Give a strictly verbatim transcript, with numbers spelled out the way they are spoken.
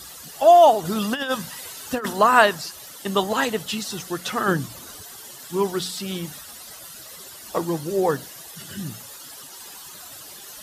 all who live their lives in the light of Jesus' return will receive a reward.